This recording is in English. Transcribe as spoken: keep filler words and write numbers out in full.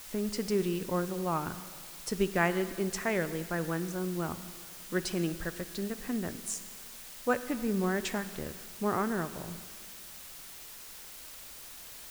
thing to duty or the law, to be guided entirely by one's own will, retaining perfect independence. What could be more attractive, more honorable?